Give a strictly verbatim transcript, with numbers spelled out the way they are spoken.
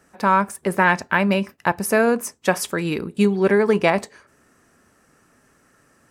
Talks is that I make episodes just for you. You literally get